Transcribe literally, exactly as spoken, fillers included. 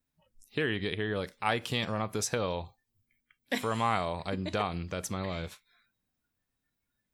Here you get here, you're like, I can't run up this hill for a mile. I'm done. That's my life.